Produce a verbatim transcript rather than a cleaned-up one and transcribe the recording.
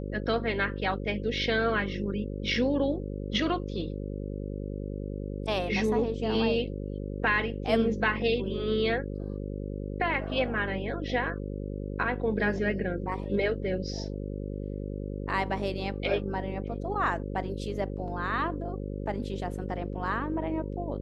Eu tô vendo aqui Alter do Chão, a Juri, Juru, Juruti. É, nessa Juruti, região aí. Paritins, é Barreirinha. Tá, aqui é Maranhão já? Ai, como o Brasil é grande. Barreirinha. Meu Deus. Ai, Barreirinha é, é Maranhão é pro outro lado. Parintins é pra um lado, Parintins já Santarém é pra um lado, Maranhão é pro outro.